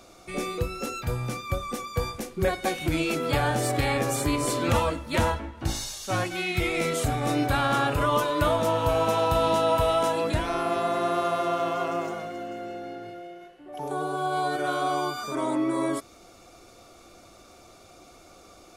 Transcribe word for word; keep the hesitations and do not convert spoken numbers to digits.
Με παιχνίδια, σκέψεις, λόγια θα γυρίσουν τα ρολόγια. Τώρα ο χρόνος